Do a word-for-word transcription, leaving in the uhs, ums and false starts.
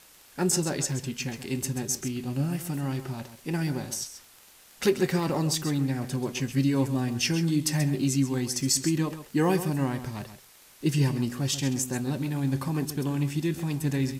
And so that is how to check internet speed on an iPhone or iPad in iOS. Click the card on screen now to watch a video of mine showing you ten easy ways to speed up your iPhone or iPad. If you have any questions, then let me know in the comments below, and if you did find today's